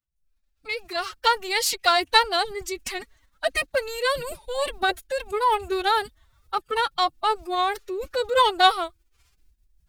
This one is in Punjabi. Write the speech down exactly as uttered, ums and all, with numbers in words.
ਇਹ ਗ੍ਰਾਹਕਾਂ ਦੀਆਂ ਸ਼ਿਕਾਇਤਾਂ ਨਾਲ ਨਜਿੱਠਣ ਅਤੇ ਪਨੀਰਾਂ ਨੂੰ ਹੋਰ ਬਦਤਰ ਬਣਾਉਣ ਦੌਰਾਨ ਆਪਣਾ ਆਪਾ ਗੁਆਉਣ ਤੋਂ ਘਬਰਾਉਂਦਾ ਹਾਂ।